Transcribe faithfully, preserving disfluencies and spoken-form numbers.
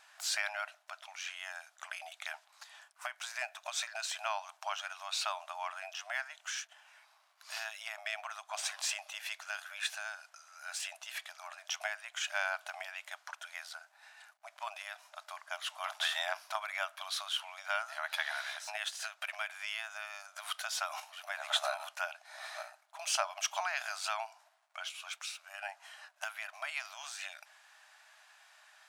sénior de Patologia Clínica. Foi presidente do Conselho Nacional de Pós-Graduação da Ordem dos Médicos e é membro do Conselho Científico da Revista Científica da Ordem dos Médicos, a Ata Médica Portuguesa. Muito bom dia, doutor Carlos Cortes. Muito obrigado pela sua disponibilidade. Eu é que agradeço. Neste primeiro dia de, de votação, os médicos é estão a votar. É Começávamos, qual é a razão, para as pessoas perceberem, de haver meia dúzia